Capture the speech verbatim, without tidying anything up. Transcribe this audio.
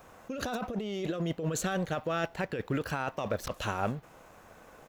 คุณลูกค้าครับพอดีเรามีโปรโมชั่นครับว่าถ้าเกิดคุณลูกค้าตอบแบบสอบถาม